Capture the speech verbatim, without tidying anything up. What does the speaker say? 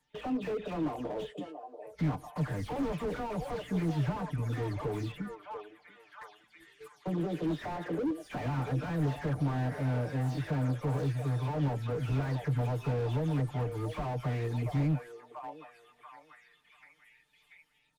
Van beter dan de andere. Ja, oké. Okay. Komen we lokaal fractie deze zaken doen met deze coalitie? Om beter met zaken doen? Nou ja, uiteindelijk zeg maar, uh, zijn er toch even het landbouwbeleid zeg maar, wat uh, landelijk wordt bepaald bij de gemeente.